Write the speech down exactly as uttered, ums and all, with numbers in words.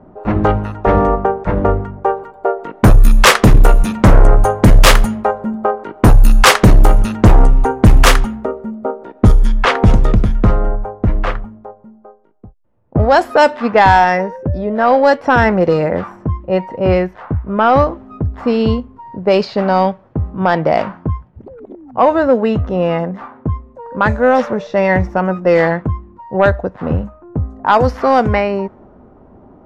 What's up, you guys? You know what time it is. It is Motivational Monday. Over the weekend, my girls were sharing some of their work with me. I was so amazed